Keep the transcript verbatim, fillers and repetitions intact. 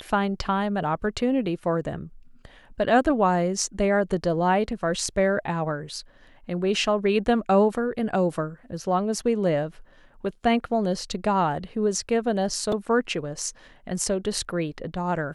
not find time and opportunity for them. But otherwise they are the delight of our spare hours, and we shall read them over and over as long as we live, with thankfulness to God, who has given us so virtuous and so discreet a daughter.